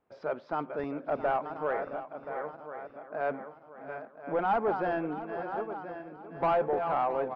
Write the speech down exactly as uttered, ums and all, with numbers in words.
of something about prayer. Uh, when I was in Bible college,